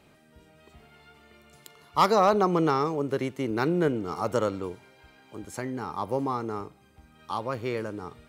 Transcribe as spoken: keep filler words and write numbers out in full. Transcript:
ಆಗ ನಮ್ಮನ್ನು ಒಂದು ರೀತಿ ನನ್ನನ್ನು ಅದರಲ್ಲೂ ಒಂದು ಸಣ್ಣ ಅವಮಾನ ಅವಹೇಳನ